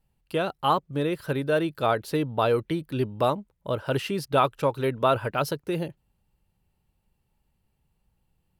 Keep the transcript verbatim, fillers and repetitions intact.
क्या आप मेरे ख़रीदारी कार्ट से बायोटीक लिप बाम और हर्शीज़ डार्क चॉकलेट बार हटा सकते हैं?